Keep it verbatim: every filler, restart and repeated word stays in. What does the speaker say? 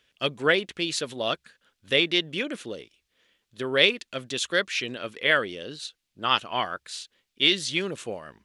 A great piece of luck. They did beautifully. The rate of description of areas, not arcs, is uniform.